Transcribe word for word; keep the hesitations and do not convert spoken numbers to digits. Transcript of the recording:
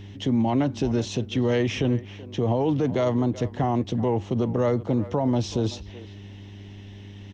to monitor the situation, to hold the government accountable for the broken promises.